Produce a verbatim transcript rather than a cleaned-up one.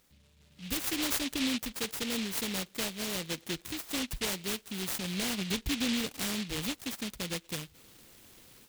Destination Community cette semaine, nous sommes à Carhaix avec Christian Troidec qui est son maire depuis deux mille un. Bonjour Christian Troidec.